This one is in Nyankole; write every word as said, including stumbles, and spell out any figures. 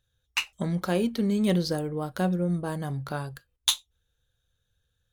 Omukayitu ninye ruzaro rwa kabiri omu baana mukaaga.